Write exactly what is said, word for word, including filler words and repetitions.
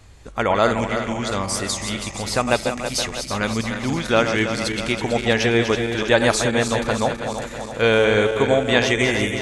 Alors là, le module douze, hein, c'est celui qui concerne la compétition. Dans le module douze, là, je vais vous expliquer comment bien gérer votre dernière semaine d'entraînement, euh, comment bien gérer les